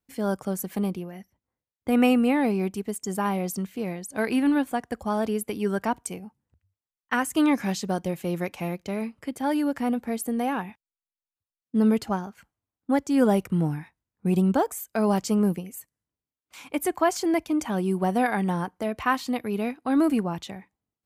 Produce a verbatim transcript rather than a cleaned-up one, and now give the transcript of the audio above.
feel a close affinity with. They may mirror your deepest desires and fears, or even reflect the qualities that you look up to. Asking your crush about their favorite character could tell you what kind of person they are. Number twelve, what do you like more, reading books or watching movies? It's a question that can tell you whether or not they're a passionate reader or movie watcher.